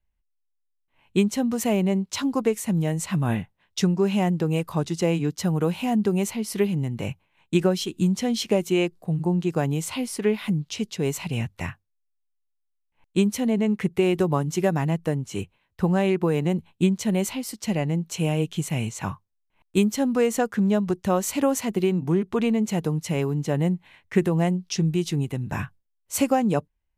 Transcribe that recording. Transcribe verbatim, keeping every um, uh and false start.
인천부사에는 천구백삼 년 삼월 중구 해안동의 거주자의 요청으로 해안동에 살수를 했는데 이것이 인천시가지의 공공기관이 살수를 한 최초의 사례였다. 인천에는 그때에도 먼지가 많았던지 동아일보에는 인천의 살수차라는 제야의 기사에서 인천부에서 금년부터 새로 사들인 물 뿌리는 자동차의 운전은 그동안 준비 중이던 바 세관 옆